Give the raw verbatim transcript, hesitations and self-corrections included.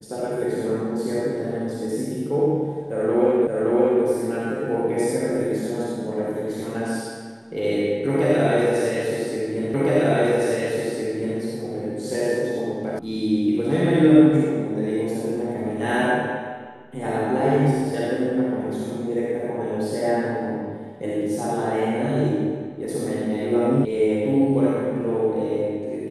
Estás reflexionando cierto tema en específico, pero luego, pero luego el cuestionarte por qué es que reflexionas como reflexionas. Eh, creo que a través de hacer eso es que vienes, creo que a través de hacer eso es que vienes como de tus sesgos como para... Y pues a mí me ayuda mucho, como te digo, salir a caminar, eh, a la playa, especialmente una conexión muy directa con el océano, con el pisar la arena, y, y eso me, me ayuda a mí. Eh, tú, por ejemplo, eh,